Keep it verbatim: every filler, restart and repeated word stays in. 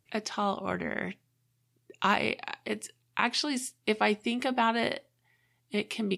a tall order. I, it's actually, if I think about it, it can be